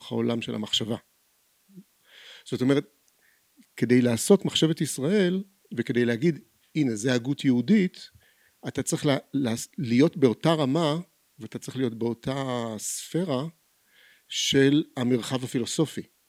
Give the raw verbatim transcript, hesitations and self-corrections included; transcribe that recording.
העולם של המחשבה. זאת אומרת, כדי לעשות מחשבת ישראל, וכדי להגיד, הנה, זה הגות יהודית, אתה צריך להיות באותה רמה, ואתה צריך להיות באותה ספירה של המרחב הפילוסופי.